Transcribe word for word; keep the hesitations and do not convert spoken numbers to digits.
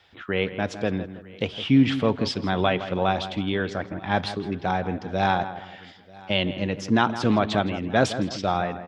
create. That's been a huge focus of my life for the last two years. I can absolutely dive into that. And, and it's not so much on the investment side,